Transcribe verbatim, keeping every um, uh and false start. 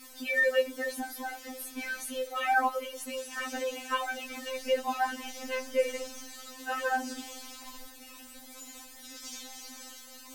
You're looking for some sort of conspiracy. Why are all these things happening and how are they connected? Why are they connected? Um...